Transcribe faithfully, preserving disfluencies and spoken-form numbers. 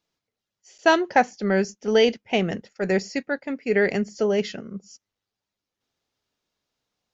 Some customers delayed payment for their supercomputer installations.